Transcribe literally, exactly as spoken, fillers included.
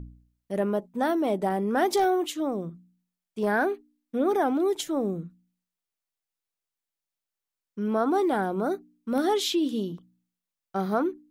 રમતના મેદાનમાં જાઉં છું. ત્યાં હું રમું છું. મમ નામ મહર્ષિ. અહમ